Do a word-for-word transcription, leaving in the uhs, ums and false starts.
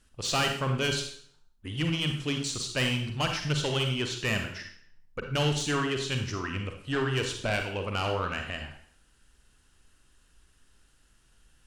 Aside from this, the Union fleet sustained much miscellaneous damage, but no serious injury in the furious battle of an hour and a half.